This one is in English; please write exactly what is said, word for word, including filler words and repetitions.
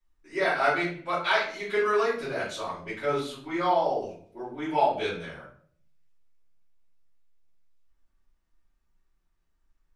Yeah, I mean, but I you can relate to that song because we all we're, we've all been there.